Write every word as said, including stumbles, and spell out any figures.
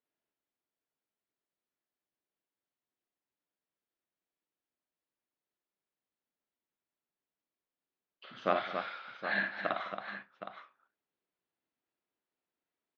صح، صح، صح، صح، صح، صح.